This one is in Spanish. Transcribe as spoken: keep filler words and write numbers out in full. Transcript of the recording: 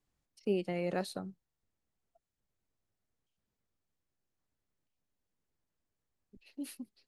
Sí, tenéis razón.